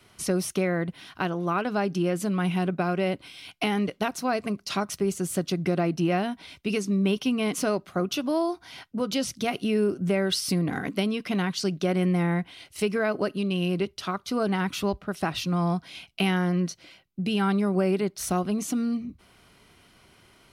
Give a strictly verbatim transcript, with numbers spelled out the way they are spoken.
so scared. I had a lot of ideas in my head about it. And that's why I think Talkspace is such a good idea, because making it so approachable will just get you there sooner. Then you can actually get in there, figure out what you need, talk to an actual professional, and be on your way to solving some